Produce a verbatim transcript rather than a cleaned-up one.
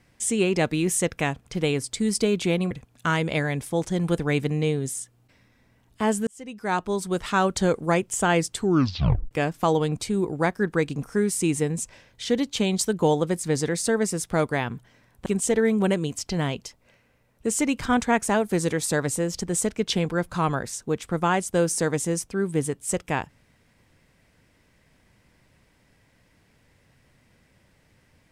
C A W Sitka. Today is Tuesday, January. I'm Erin Fulton with Raven News. As the city grapples with how to right-size tourism following two record-breaking cruise seasons, should it change the goal of its visitor services program? Considering when it meets tonight. The city contracts out visitor services to the Sitka Chamber of Commerce, which provides those services through Visit Sitka.